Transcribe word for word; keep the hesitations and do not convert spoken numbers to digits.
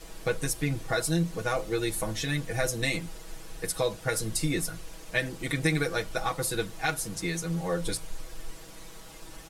But this being present without really functioning, it has a name. It's called presenteeism. And you can think of it like the opposite of absenteeism, or just